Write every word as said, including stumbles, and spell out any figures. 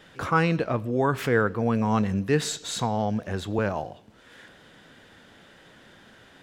kind of warfare going on in this psalm as well.